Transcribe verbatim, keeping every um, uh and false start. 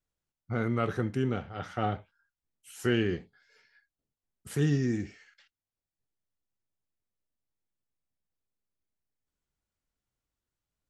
En Argentina, ajá. Sí, sí,